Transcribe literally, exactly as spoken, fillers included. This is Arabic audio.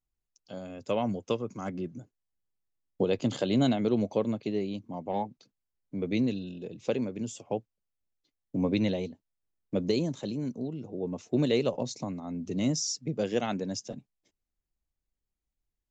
آآ طبعًا متّفق معاك جدًا، ولكن خلّينا نعملوا مقارنة كده إيه مع بعض ما بين ال الفرق ما بين الصحاب وما بين العيلة. مبدئيًا خلّينا نقول هو مفهوم العيلة أصلًا عند ناس بيبقى غير عند ناس تانية.